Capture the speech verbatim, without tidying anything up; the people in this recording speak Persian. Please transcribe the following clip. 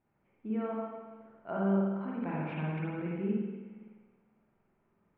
یا کاری براش انجام بدی؟